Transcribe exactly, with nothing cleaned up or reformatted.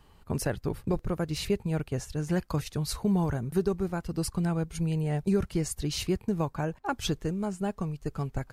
koncertów, bo prowadzi świetnie orkiestrę, z lekkością, z humorem, wydobywa to doskonałe brzmienie i orkiestry, i świetny wokal, a przy tym ma znakomity kontakt